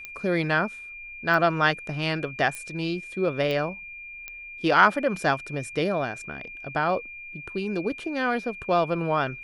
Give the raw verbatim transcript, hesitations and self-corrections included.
clear enough, not unlike the hand of destiny through a veil. He offered himself to Miss Dale last night, about between the witching hours of twelve and one.